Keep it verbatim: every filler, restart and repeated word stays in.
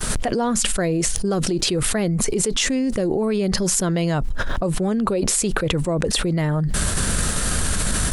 That last phrase, lovely to your friends, is a true though oriental summing up of one great secret of Robert's renown.